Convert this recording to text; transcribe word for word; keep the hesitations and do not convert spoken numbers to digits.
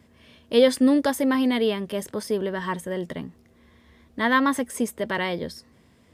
Ellos nunca se imaginarían que es posible bajarse del tren. Nada más existe para ellos.